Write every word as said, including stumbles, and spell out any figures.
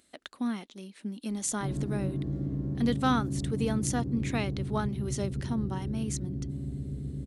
stepped quietly from the inner side of the road and advanced with the uncertain tread of one who is overcome by amazement.